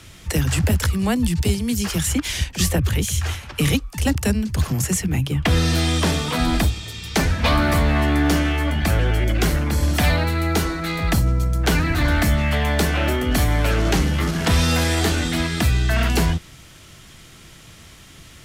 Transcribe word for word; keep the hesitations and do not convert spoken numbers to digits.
Terre du patrimoine du pays Midi-Quercy. Juste après, Eric Clapton pour commencer ce mag.